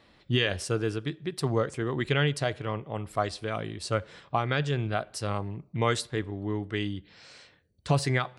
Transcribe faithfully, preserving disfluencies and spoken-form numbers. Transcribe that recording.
Yeah, so there's a bit bit to work through, but we can only take it on, on face value. So I imagine that um, most people will be tossing up